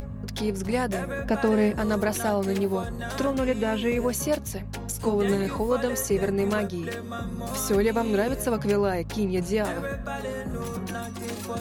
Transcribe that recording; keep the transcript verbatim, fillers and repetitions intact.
Такие взгляды, которые она бросала на него, тронули даже его сердце, скованное холодом северной магии. «Все ли вам нравится в Аквилае, Кинья Диава?»